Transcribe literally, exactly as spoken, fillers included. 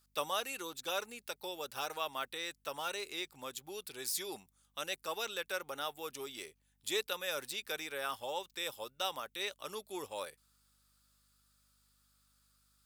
તમારી રોજગારની તકો વધારવા માટે તમારે એક મજબૂત રિઝ્યુમ અને કવર લેટર બનાવવો જોઈએ જે તમે અરજી કરી રહ્યા હોવ તે હોદ્દા માટે અનુકૂળ હોય.